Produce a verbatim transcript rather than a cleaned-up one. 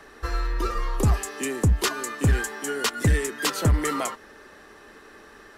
Yeah, yeah, yeah, yeah, bitch, I'm in my